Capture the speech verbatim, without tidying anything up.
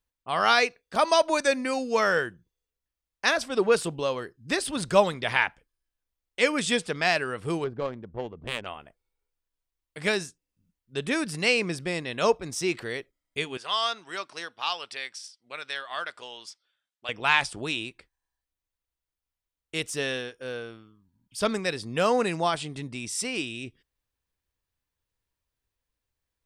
All right? Come up with a new word. As for the whistleblower, this was going to happen. It was just a matter of who was going to pull the pin on it. Because the dude's name has been an open secret. It was on Real Clear Politics, one of their articles, like last week. It's a, a something that is known in Washington, D C